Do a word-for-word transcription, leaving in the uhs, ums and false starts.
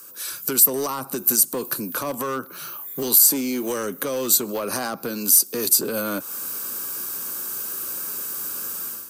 There's a lot that this book can cover. We'll see where it goes and what happens. It's uh